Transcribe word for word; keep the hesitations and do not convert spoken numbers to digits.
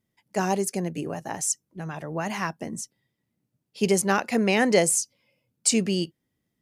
God is going to be with us no matter what happens. He does not command us to be